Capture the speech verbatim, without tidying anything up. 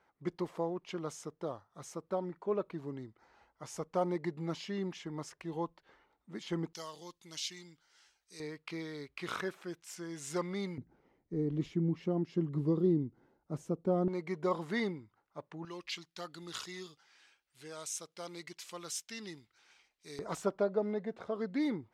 בתופעות של הסתה, הסתה מכל הכיוונים, הסתה נגד נשים שמזכירות ושמתארות נשים אה, כ- כחפץ אה, זמין אה, לשימושם של גברים, הסתה נגד ערבים, הפעולות של תג מחיר והסתה נגד פלסטינים, הסתה גם נגד חרדים,